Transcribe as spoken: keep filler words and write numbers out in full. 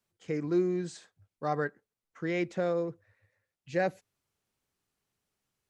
K. Luz, Robert Prieto, Jeff